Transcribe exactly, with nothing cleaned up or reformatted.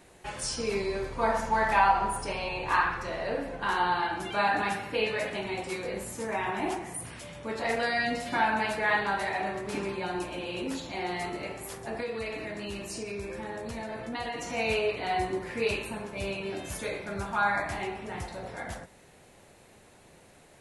To, of course, work out and stay active, um, but my favorite thing I do is ceramics, which I learned from my grandmother at a really young age, and it's a good way for me to kind of, you know, like meditate and create something straight from the heart and connect with her.